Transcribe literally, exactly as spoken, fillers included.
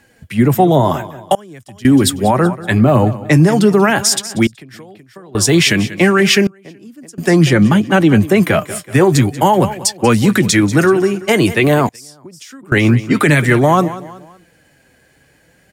beautiful lawn. All you have to do is water and mow, and they'll do the rest. Weed control, fertilization, aeration, and even some things you might not even think of. They'll do all of it, while you could do literally anything else. With TruGreen, you can have your lawn